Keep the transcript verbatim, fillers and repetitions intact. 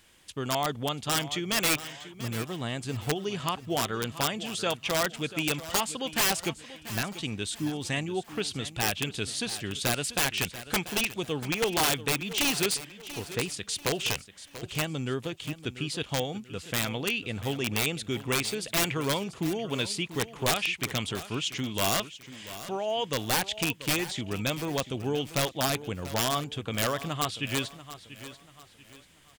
Bernard, one time too many. Minerva lands in holy hot water and finds herself charged with the impossible task of mounting the school's annual Christmas pageant to Sister's satisfaction, complete with a real live baby Jesus, or face expulsion. But can Minerva keep the peace at home, the family, in holy name's good graces, and her own cool when a secret crush becomes her first true love? For all the latchkey kids who remember what the world felt like when Iran took American hostages,